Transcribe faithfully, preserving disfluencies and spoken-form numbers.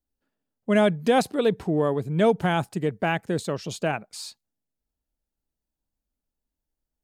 were now desperately poor with no path to get back their social status.